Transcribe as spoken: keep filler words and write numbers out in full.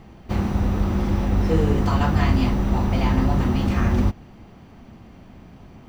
คือตอนรับงานเนี่ยบอกไปแล้วนะว่ามันไม่ค้าง